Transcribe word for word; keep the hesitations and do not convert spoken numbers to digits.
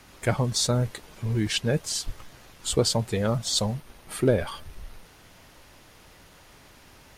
quarante-cinq rue Schnetz, soixante et un, cent, Flers